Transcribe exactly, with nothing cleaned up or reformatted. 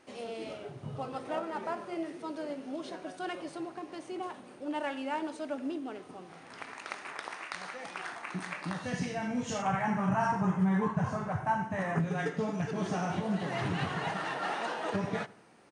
Eh, por mostrar una parte en el fondo de muchas personas que somos campesinas, una realidad de nosotros mismos en el fondo. No sé, no sé si da mucho alargando el rato porque me gusta, soy bastante redactor, las cosas a fondo. Porque